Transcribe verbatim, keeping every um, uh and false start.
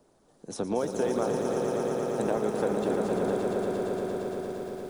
Dat is een mooi thema en daar wil ik verder met jullie over hebben.